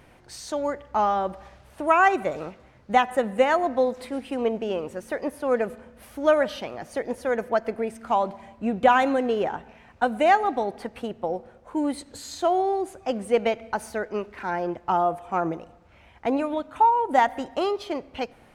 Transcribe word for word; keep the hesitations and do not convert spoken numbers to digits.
sort of thriving that's available to human beings, a certain sort of flourishing, a certain sort of what the Greeks called eudaimonia, available to people whose souls exhibit a certain kind of harmony. And you'll recall that the ancient picture